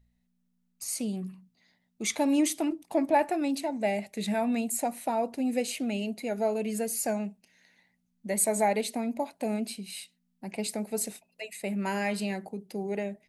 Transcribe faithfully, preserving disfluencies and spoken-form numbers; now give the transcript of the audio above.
Sim, os caminhos estão completamente abertos, realmente só falta o investimento e a valorização dessas áreas tão importantes. A questão que você falou da enfermagem, a cultura.